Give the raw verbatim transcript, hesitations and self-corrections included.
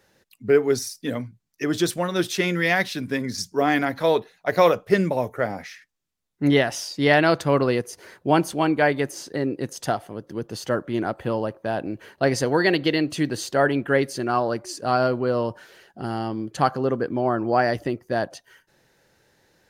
but it was, you know, it was just one of those chain reaction things, Ryan. I call it, I call it a pinball crash. Yes. Yeah, no, totally. It's once one guy gets in, it's tough with, with the start being uphill like that. And like I said, we're going to get into the starting greats, and I'll like, I will um, talk a little bit more on why I think that